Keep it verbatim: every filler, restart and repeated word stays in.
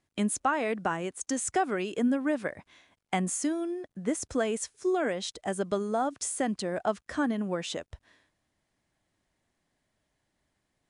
inspired by its discovery in the river, and soon this place flourished as a beloved center of Kannon worship.